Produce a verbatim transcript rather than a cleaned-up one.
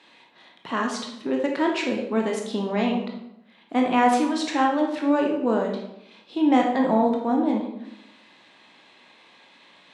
passed through the country where this king reigned. And as he was traveling through a wood, he met an old woman